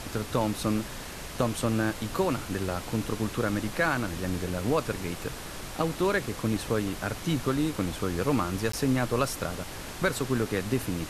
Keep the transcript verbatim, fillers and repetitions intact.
Thompson, Thompson icona della controcultura americana negli anni della Watergate, autore che con i suoi articoli, con i suoi romanzi ha segnato la strada verso quello che è definito